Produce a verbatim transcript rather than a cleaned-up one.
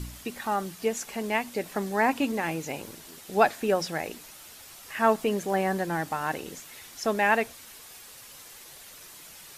become disconnected from recognizing what feels right, how things land in our bodies. Somatic